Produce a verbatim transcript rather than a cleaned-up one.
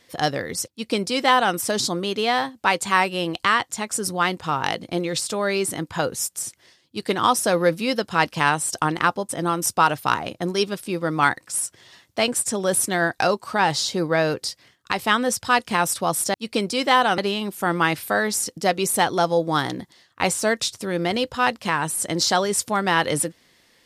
others. You can do that on social media by tagging at Texas Wine Pod in your stories and posts. You can also review the podcast on Apple and on Spotify and leave a few remarks. Thanks to listener O Crush, who wrote, I found this podcast while studying. You can do that on studying for my first W SET Level one. I searched through many podcasts, and Shelley's format is a